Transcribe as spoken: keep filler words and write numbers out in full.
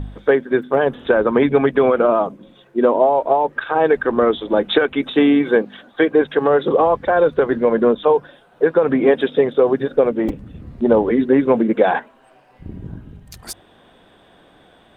the face of this franchise. I mean, he's going to be doing, uh, you know, all all kind of commercials like Chuck E. Cheese and fitness commercials, all kind of stuff he's going to be doing. So it's going to be interesting. So we're just going to be, you know, he's, he's going to be the guy.